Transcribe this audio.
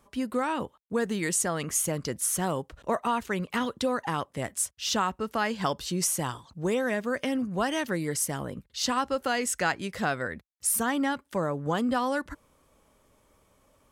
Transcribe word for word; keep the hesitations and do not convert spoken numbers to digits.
you grow. Whether you're selling scented soap or offering outdoor outfits, Shopify helps you sell. Wherever and whatever you're selling, Shopify's got you covered. Sign up for a one dollar per